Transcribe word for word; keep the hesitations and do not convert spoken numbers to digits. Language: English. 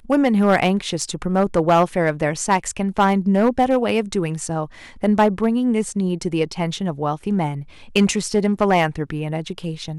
Women who are anxious to promote the welfare of their sex can find no better way of doing so than by bringing this need to the attention of wealthy men interested in philanthropy and education.